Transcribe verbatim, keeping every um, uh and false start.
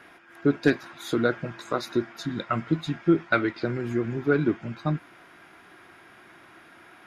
Peut-être cela contraste-t-il un petit peu avec la mesure nouvelle de contrainte.